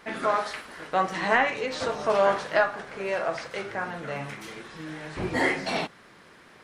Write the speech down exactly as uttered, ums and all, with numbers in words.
God, want Hij is zo groot elke keer als ik aan Hem denk.